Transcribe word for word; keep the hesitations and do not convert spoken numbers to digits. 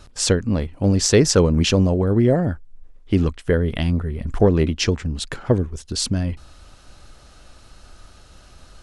Certainly, only say so and we shall know where we are. He looked very angry, and poor Lady Chiltern was covered with dismay.